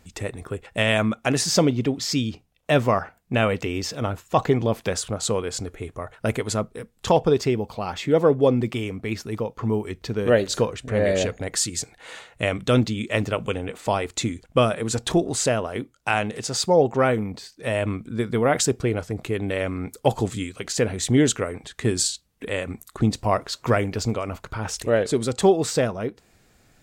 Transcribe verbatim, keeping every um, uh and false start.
technically. Um, and this is something you don't see ever nowadays, and I fucking loved this when I saw this in the paper. Like, it was a top of the table clash. Whoever won the game basically got promoted to the right. Scottish Premiership yeah, yeah. next season. Um, Dundee ended up winning it five two, but it was a total sellout, and it's a small ground. Um, they, they were actually playing, I think, in um, Ochilview, like Stenhousemuir's ground, because um, Queen's Park's ground hasn't got enough capacity. Right. So it was a total sellout.